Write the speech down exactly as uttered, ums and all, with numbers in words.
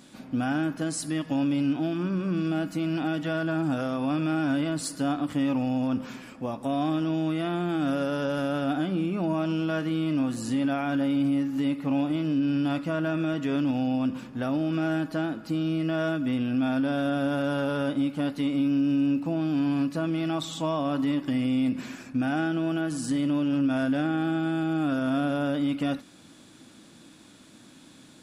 ما تسبق من أمة أجلها وما يستأخرون وقالوا يا أيها الذي نزل عليه الذكر إنك لمجنون لو ما تأتينا بالملائكة إن كنت من الصادقين ما ننزل الملائكة